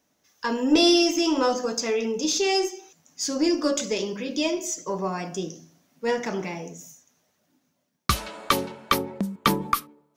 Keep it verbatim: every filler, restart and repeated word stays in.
amazing mouth-watering dishes. So we'll go to the ingredients of our day. Welcome guys.